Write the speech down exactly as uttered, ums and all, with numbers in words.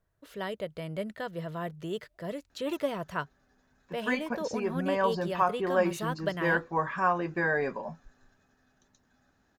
Flight attendant का व्यवहार देखकर चिढ़ गया था। पहले तो उन्होंने एक यात्री का मजाक बनाया।